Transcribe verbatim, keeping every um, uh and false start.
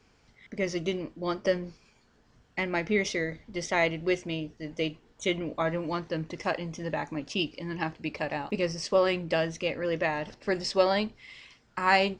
because I didn't want them, and my piercer decided with me that they didn't, I didn't want them to cut into the back of my cheek and then have to be cut out, because the swelling does get really bad. For the swelling, I